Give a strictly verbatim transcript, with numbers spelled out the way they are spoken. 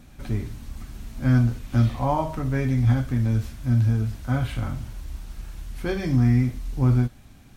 and an all-pervading happiness in his ashram. Fittingly was it